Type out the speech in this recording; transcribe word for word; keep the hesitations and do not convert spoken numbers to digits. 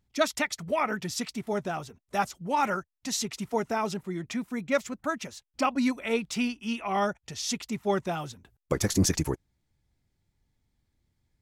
Just text WATER to sixty-four thousand. That's WATER to sixty-four thousand for your two free gifts with purchase. W A T E R to sixty-four thousand. By texting sixty-four.